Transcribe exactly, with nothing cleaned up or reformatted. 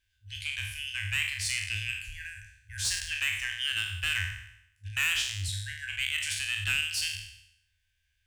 looking to fill their vacancy at the Hood Corner, or simply make their lineup better. The Nationals are rumored to be interested in Donaldson,